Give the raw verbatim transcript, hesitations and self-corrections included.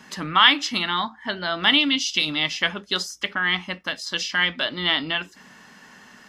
to my channel. Hello, my name is Jamish. I hope you'll stick around and hit that subscribe button and that notification